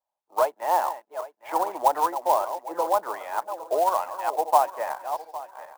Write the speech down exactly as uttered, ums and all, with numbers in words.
right now. Join Wondery Plus in the Wondery app or on Apple Podcasts.